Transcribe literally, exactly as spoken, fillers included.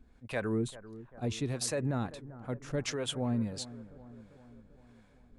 Caderousse, I should have said not. How treacherous wine is.